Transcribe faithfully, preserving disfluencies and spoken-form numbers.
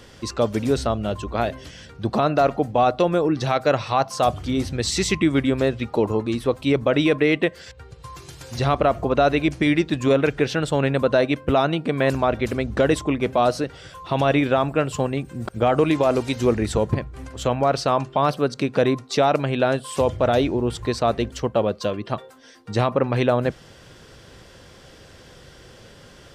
इसका वीडियो सामने आ चुका है। दुकानदार को बातों में उलझाकर हाथ साफ किए, इसमें सीसीटीवी वीडियो में रिकॉर्ड हो गई। इस वक्त की ये बड़ी अपडेट, जहां पर आपको बता दें कि पीड़ित ज्वेलर कृष्ण सोनी ने बताया कि पिलानी के मेन मार्केट में गढ़ स्कूल के पास हमारी रामकरण सोनी गाडोली वालों की ज्वेलरी शॉप है। सोमवार शाम पाँच बजे के करीब चार महिलाएं शॉप पर आई और उसके साथ एक छोटा बच्चा भी था, जहां पर महिलाओं ने